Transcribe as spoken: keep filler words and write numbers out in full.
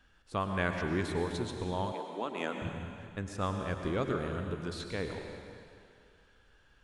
Some natural resources belong at one end and some at the other end of this scale.